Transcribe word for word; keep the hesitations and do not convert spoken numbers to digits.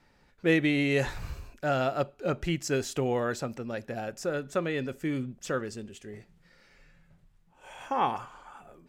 maybe uh, a, a pizza store or something like that. So somebody in the food service industry. Huh.